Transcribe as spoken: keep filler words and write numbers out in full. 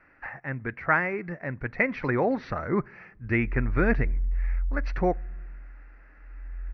and betrayed and potentially also deconverting. Let's talk